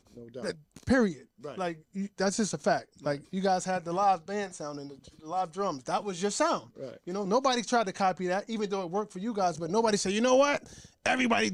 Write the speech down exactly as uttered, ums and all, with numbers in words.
No doubt. That, period. Right. Like, you, that's just a fact. Right. Like, you guys had the live band sound and the, the live drums. That was your sound. Right. You know, nobody tried to copy that, even though it worked for you guys, but nobody said, you know what? Everybody